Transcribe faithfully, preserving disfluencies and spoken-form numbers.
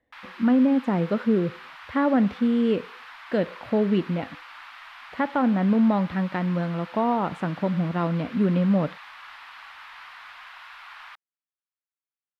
ไม่แน่ใจก็คือถ้าวันที่เกิดโควิดเนี่ยถ้าตอนนั้นมุมมองทางการเมืองแล้วก็สังคมของเราเนี่ยอยู่ในโหมด